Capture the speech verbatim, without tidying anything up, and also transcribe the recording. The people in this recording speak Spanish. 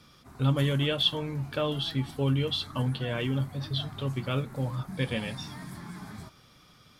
La mayoría son caducifolios, aunque hay una especie subtropical con hojas perennes.